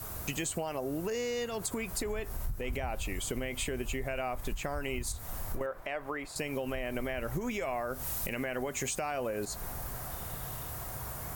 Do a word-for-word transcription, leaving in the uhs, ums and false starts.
If you just want a little tweak to it, they got you. So make sure that you head off to Charney's, where every single man, no matter who you are, and no matter what your style is,